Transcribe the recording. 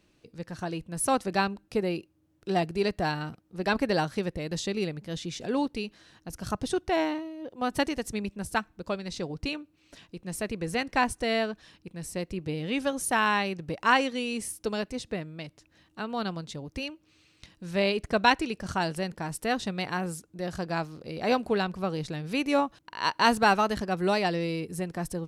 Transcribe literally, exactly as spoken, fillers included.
וככה להתנסות, וגם כדי להגדיל את ה... וגם כדי להרחיב את הידע שלי, למקרה שישאלו אותי, אז ככה פשוט מצאתי את עצמי מתנסה בכל מיני שירותים. התנסיתי בזנקסטר, התנסיתי בריברסייד, באייריס, זאת אומרת, יש באמת המון המון שירותים, והתקבעתי לי ככה על זנקסטר, שמאז, דרך אגב, היום כולם כבר יש להם וידאו, אז בעבר, דרך אגב, לא היה לזנקסטר